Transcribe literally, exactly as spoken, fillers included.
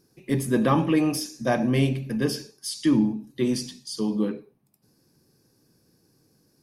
It's the dumplings that make this stew taste so good.